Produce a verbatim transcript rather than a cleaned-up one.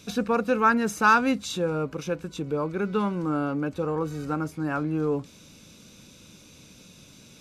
Reporter Vanja Savić prošetaće Beogradom. Meteorolozi za danas najavljuju